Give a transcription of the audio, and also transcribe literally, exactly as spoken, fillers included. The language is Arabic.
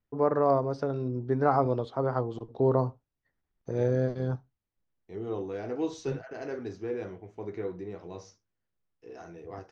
بره مثلا بنلعب انا واصحابي حجز الكوره. آه. جميل والله. يعني بص، انا انا أنا بالنسبه لي لما اكون فاضي كده والدنيا خلاص، يعني واحد